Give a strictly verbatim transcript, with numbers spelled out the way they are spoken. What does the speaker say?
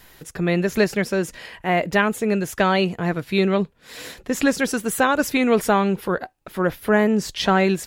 Let's come in. This listener says, uh, Dancing in the Sky, I have a funeral. This listener says, the saddest funeral song for for a friend's child's